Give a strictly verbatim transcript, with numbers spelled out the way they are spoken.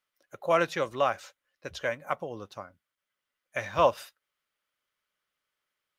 a quality of life that's going up all the time, a health